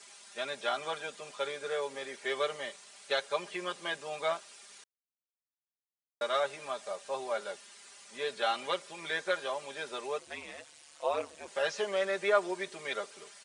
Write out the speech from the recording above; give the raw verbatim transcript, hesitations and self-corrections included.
यानी जानवर जो तुम खरीद रहे हो मेरी फेवर में, क्या कम कीमत में दूंगा? दराहिमा का फहुवा लक, ये जानवर तुम लेकर जाओ, मुझे जरूरत नहीं है, और जो पैसे मैंने दिया वो भी तुम ही रख लो।